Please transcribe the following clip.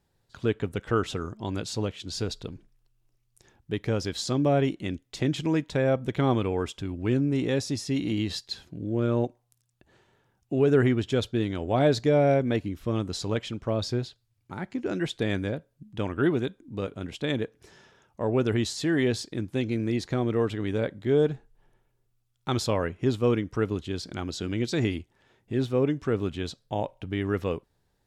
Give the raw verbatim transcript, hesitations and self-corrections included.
click of the cursor on that selection system. Because if somebody intentionally tabbed the Commodores to win the S E C East, well, whether he was just being a wise guy, making fun of the selection process, I could understand that. Don't agree with it, but understand it. Or whether he's serious in thinking these Commodores are going to be that good, I'm sorry, his voting privileges, and I'm assuming it's a he, his voting privileges ought to be revoked.